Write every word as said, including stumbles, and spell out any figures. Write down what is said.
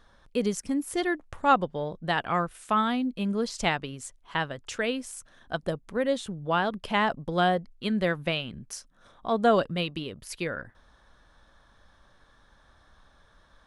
It is considered probable that our fine English tabbies have a trace of the British wildcat blood in their veins, although it may be obscure.